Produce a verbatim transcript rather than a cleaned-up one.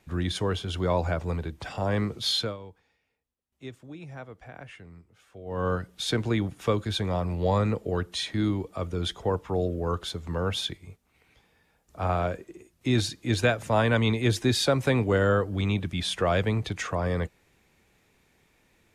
resources. We all have limited time. So if we have a passion for simply focusing on one or two of those corporal works of mercy, uh, is is that fine? I mean, is this something where we need to be striving to try and